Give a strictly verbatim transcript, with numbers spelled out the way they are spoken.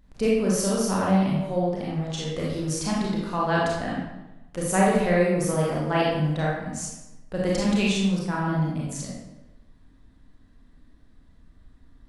Dick was so sodden and cold and wretched that he was tempted to call out to them. The sight of Harry was like a light in the darkness, but the temptation was gone in an instant.